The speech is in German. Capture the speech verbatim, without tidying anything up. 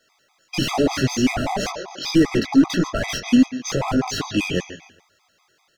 Ich rufe Sie an, hier den guten Beispiel für alle zu dienen.